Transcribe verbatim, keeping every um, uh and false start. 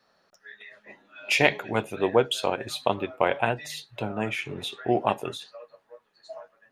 Check whether the website is funded by ads, donations, or others.